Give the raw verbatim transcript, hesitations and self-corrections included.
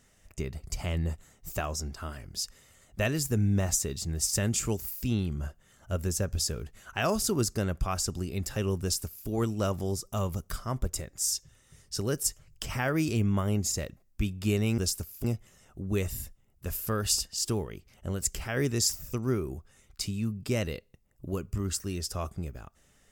ten thousand times. That is the message and the central theme of this episode. I also was going to possibly entitle this the four levels of competence. So let's carry a mindset beginning this the with the first story, and let's carry this through till you get it, what Bruce Lee is talking about.